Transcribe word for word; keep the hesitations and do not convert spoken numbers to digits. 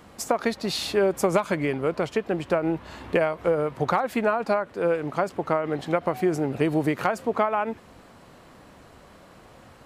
da richtig äh, zur Sache gehen wird. Da steht nämlich dann der äh, Pokalfinaltag äh, im Kreispokal Mönchengladbach-Viersen im Revo W Kreispokal an.